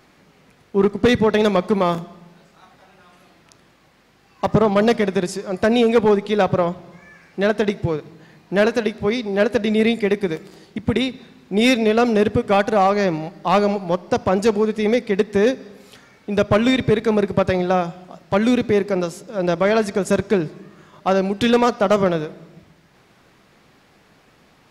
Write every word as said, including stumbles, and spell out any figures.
ஒரு குப்பையை போட்டிங்கன்னா மக்குமா? அப்புறம் மண்ணை கெடுத்துருச்சு. அந்த தண்ணி எங்கே போகுது? கீழே. அப்புறம் நிலத்தடிக்கு போகுது. நிலத்தடிக்கு போய் நிலத்தடி நீரையும் கெடுக்குது. இப்படி நீர், நிலம், நெருப்பு, காற்று ஆக ஆக மொத்த பஞ்சபூதத்தையுமே கெடுத்து இந்த பல்லுயிர் பெருக்கம் இருக்குது பார்த்தீங்களா? பல்லுயிர் பெருக்கம், அந்த அந்த பயாலஜிக்கல் சர்க்கிள் அதை முற்றிலுமாக தடை பண்ணுது.